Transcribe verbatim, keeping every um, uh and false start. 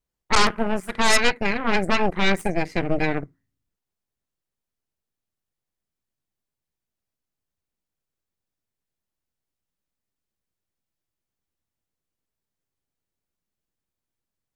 Aklınızı kaybetmeyin. O yüzden internetsiz yaşarım diyorum.